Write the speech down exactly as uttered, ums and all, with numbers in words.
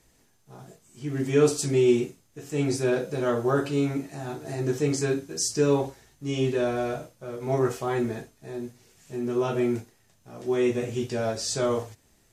uh, He reveals to me the things that, that are working uh, and the things that, that still need uh, uh, more refinement and in the loving uh, way that He does. So